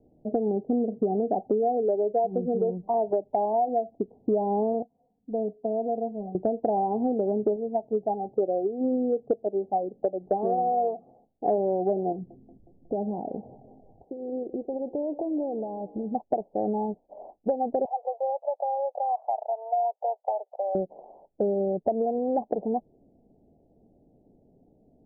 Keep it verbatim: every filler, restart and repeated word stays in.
con mucha energía negativa y luego ya te uh-huh. sientes agotada y asfixiada de todo lo referente al trabajo y luego empiezas a que ya no quiero ir, que pereza ir por allá, uh-huh. o bueno, ya sabes. Sí, y sobre todo cuando las mismas personas, bueno, por ejemplo, yo he tratado de trabajar remoto porque eh, también las personas